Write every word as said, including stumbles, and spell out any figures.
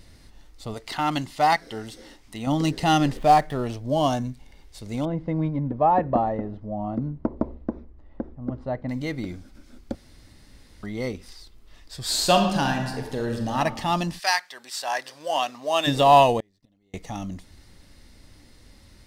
So the common factors, the only common factor is one. So the only thing we can divide by is one. And what's that going to give you? three eighths. So sometimes if there is not a common factor besides one, one is always going to be a common factor.